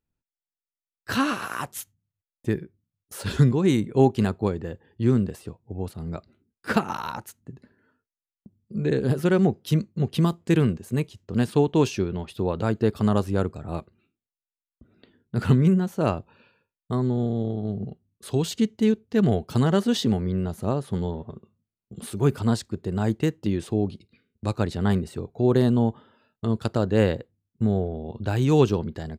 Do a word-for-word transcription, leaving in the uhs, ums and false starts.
カーッつってすごい大きな声で言うんですよ、お坊さんが。カーッつって。で、それはもうきもう決まってるんですね、きっとね。曹洞宗の人は大体必ずやるから。だからみんなさ、あのー葬式って言っても必ずしもみんなさ、そのすごい悲しくて泣いてっていう葬儀ばかりじゃないんですよ。高齢のうん方でもう大往生みたいな